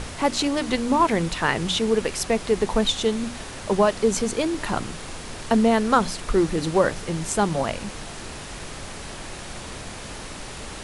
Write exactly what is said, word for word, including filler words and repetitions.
Had she lived in modern times, she would have expected the question, what is his income? A man must prove his worth in some way.